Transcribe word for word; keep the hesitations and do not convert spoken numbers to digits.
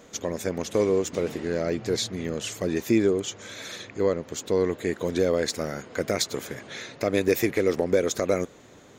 Los conocemos todos, parece que hay tres niños fallecidos y bueno, pues todo lo que conlleva esta catástrofe. También decir que los bomberos tardaron